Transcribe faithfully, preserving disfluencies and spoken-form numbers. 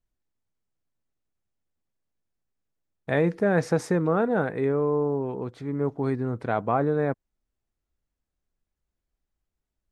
É, então, essa semana eu, eu tive meu corrido no trabalho, né?